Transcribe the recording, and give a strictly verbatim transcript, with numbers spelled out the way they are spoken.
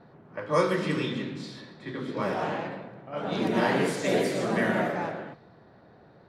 I pledge allegiance to the flag of the United States of America